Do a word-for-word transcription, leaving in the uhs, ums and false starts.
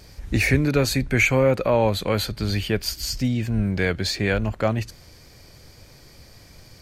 Ich finde, das sieht bescheuert aus, äußerte sich jetzt Steven, der bisher noch gar nichts